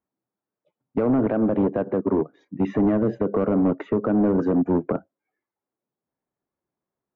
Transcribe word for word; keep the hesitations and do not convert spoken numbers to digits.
Hi ha una gran varietat de grues, dissenyades d'acord amb l'acció que han de desenvolupar.